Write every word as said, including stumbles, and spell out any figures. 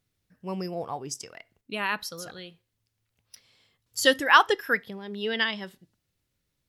when we won't always do it. Yeah, absolutely. So, so throughout the curriculum, you and I have